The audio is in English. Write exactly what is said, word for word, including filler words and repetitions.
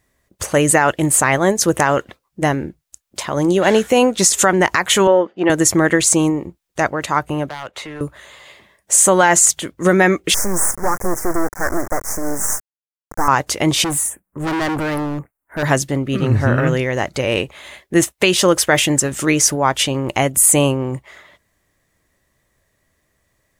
plays out in silence without them telling you anything, just from the actual, you know, this murder scene that we're talking about to Celeste, remember, she's walking through the apartment that she's bought and she's remembering her husband beating mm-hmm. her earlier that day. The facial expressions of Reese watching Ed sing.